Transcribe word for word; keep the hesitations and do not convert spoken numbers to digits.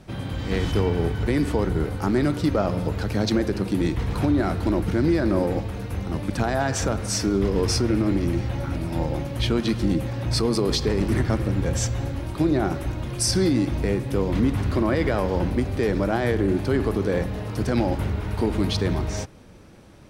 えーと、レインフォール、雨の牙をかけ始めた時に、今夜このプレミアのあの舞台挨拶をするのにあの正直想像していなかったんです。今夜つい、えーと、この映画を見てもらえるということでとても興奮しています。